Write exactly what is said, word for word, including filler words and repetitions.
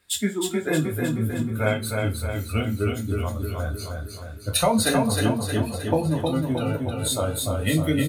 Het gaan zijn ook nog op de site heen kunnen